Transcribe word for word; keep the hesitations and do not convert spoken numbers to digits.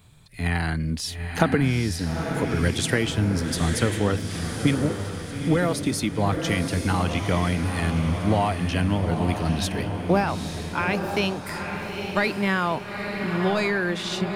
and companies and corporate registrations and so on and so forth. I mean, where else do you see blockchain technology going in law in general or the legal industry? Well, I think right now lawyers should